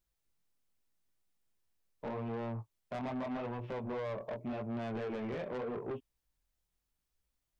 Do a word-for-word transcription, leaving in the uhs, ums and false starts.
और सामान वामान वो सब अपने अपने ले लेंगे और उस